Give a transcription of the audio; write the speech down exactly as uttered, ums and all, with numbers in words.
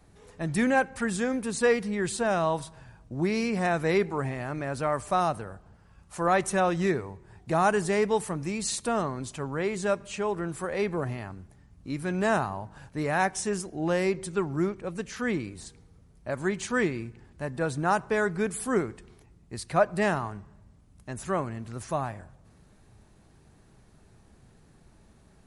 And do not presume to say to yourselves, we have Abraham as our father. For I tell you, God is able from these stones to raise up children for Abraham. Even now, the axe is laid to the root of the trees. Every tree that does not bear good fruit is cut down and thrown into the fire.